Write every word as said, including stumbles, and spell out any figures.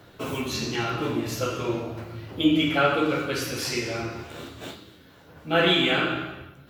consegnato, mi è stato indicato per questa sera. Maria